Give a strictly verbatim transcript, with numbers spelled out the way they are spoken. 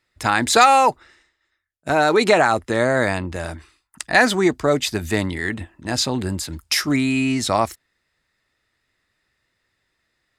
time. So uh, we get out there, and uh, as we approach the vineyard, nestled in some trees off